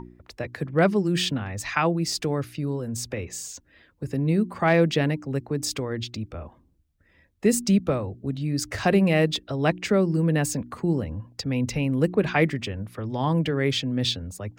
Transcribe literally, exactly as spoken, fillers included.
that could revolutionize how we store fuel in space with a new cryogenic liquid storage depot. This depot would use cutting-edge electroluminescent cooling to maintain liquid hydrogen for long-duration missions like